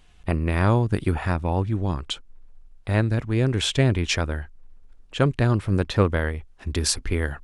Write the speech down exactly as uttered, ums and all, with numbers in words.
And now that you have all you want, and that we understand each other, jump down from the Tilbury and disappear.